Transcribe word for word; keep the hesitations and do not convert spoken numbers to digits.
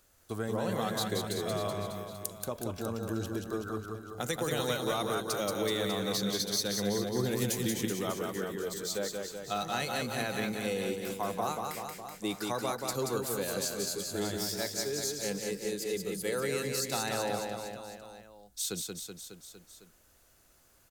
So Rolling Rock's good too. A couple of German beers, Bitburger. I think we're going to let Robert uh, weigh in on this in just a second. We're, we're going to introduce you to Robert here in just a sec. Uh, I am having a Karbach, the Karbachtoberfest. This is from Texas, and it is a Bavarian style.